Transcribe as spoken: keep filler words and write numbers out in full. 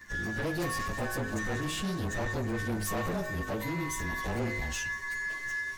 Мы пройдемся по подземному помещению, потом вернемся обратно и поднимемся на второй этаж.